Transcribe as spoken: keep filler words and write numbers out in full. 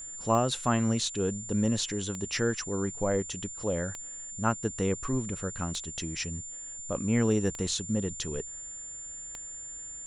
clause finally stood, the ministers of the church were required to declare, not that they approved of her constitution, but merely that they submitted to it.